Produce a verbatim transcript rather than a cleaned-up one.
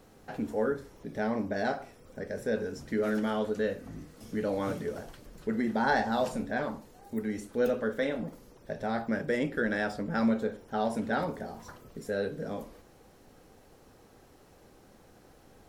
Back and forth, to town and back, like I said, is two hundred miles a day. We don't want to do that. Would we buy a house in town? Would we split up our family? I talked to my banker and asked him how much a house in town costs. He said, no.